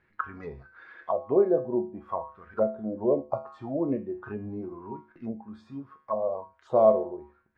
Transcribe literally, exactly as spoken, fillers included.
Crimea. Al doilea grup de factori, dacă luăm acțiunile criminalului, inclusiv a țarului,